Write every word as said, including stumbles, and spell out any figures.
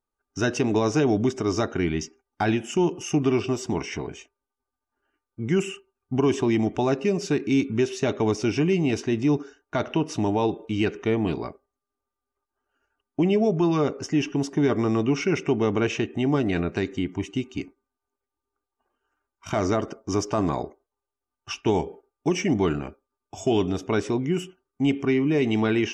Затем глаза его быстро закрылись, а лицо судорожно сморщилось. Гюс бросил ему полотенце и без всякого сожаления следил, как тот смывал едкое мыло. У него было слишком скверно на душе, чтобы обращать внимание на такие пустяки. Хазард застонал. «Что, очень больно?» – холодно спросил Гюс, не проявляя ни малейшего